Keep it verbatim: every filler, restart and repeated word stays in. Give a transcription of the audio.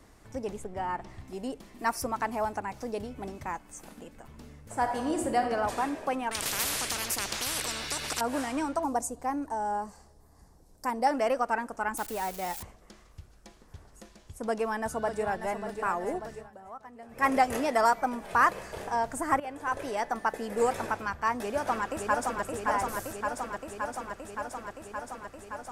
itu jadi segar. Jadi nafsu makan hewan ternak itu jadi meningkat seperti itu. Saat ini sedang dilakukan penyerapan kotoran sapi untuk uh, gunanya untuk membersihkan uh, kandang dari kotoran-kotoran sapi yang ada. Sebagaimana Sobat Juragan tahu, bahwa kandang, kandang ini adalah tempat uh, keseharian sapi ya, tempat tidur, tempat makan. Jadi otomatis harus otomatis harus otomatis harus otomatis harus otomatis harus otomatis harus otomatis harus